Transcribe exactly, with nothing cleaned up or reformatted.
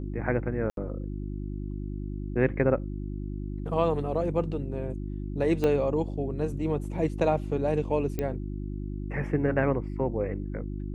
دي حاجة تانية غير كده لا. اه انا من ارائي برضو ان لعيب زي اروخو والناس دي ما تستحقش تلعب في الاهلي خالص يعني. تحس انها لعبة نصابة يعني، فاهم؟